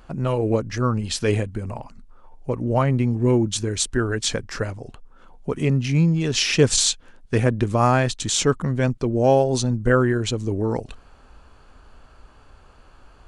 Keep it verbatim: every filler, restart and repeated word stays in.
know what journeys they had been on, what winding roads their spirits had traveled, what ingenious shifts they had devised to circumvent the walls and barriers of the world.